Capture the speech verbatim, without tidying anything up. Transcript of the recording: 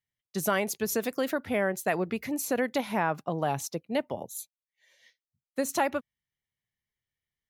designed specifically for parents that would be considered to have elastic nipples. This type of